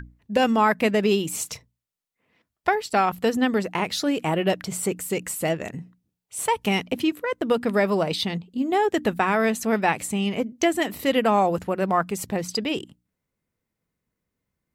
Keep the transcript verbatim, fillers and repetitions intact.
The mark of the beast. First off, those numbers actually added up to six six seven. Second, if you've read the book of Revelation, you know that the virus or vaccine, it doesn't fit at all with what a mark is supposed to be.